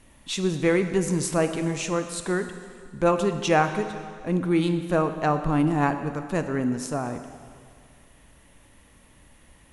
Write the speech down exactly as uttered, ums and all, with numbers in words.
She was very businesslike in her short skirt, belted jacket, and green felt alpine hat with a feather in the side.